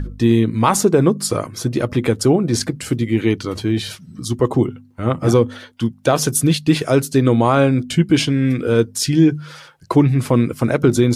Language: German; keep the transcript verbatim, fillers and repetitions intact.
die Masse der Nutzer sind die Applikationen, die es gibt für die Geräte, natürlich super cool. Ja? Also du darfst jetzt nicht dich als den normalen, typischen äh, Zielkunden von von Apple sehen.